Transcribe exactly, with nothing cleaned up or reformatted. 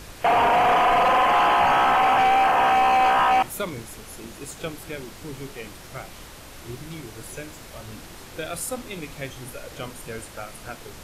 In some instances, this jump scare will cause your game to crash, leaving you with a sense of unease. There are some indications that a jump scare is about to happen.